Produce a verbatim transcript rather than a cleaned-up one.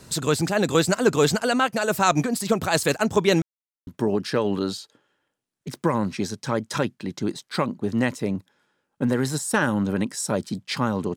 So Größen, kleine Größen, alle Größen, alle Marken, alle Farben, günstig und preiswert. Anprobieren. Broad shoulders. Its branches are tied tightly to its trunk with netting, and there is the sound of an excited child or